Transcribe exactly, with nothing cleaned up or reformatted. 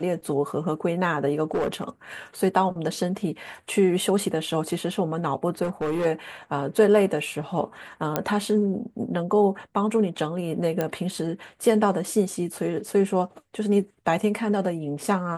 列组合和归纳的一个过程。所以当我们的身体去休息的时候，其实是我们脑部最活跃呃最累的时候，呃它是能够帮助你整理那个平时见到的信息，所以所以说就是你白天看到的影像啊